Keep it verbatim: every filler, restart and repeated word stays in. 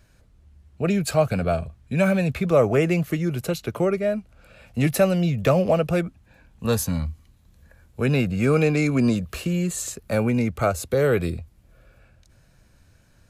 What are you talking about? You know how many people are waiting for you to touch the court again? And you're telling me you don't want to play? Listen, we need unity, we need peace, and we need prosperity.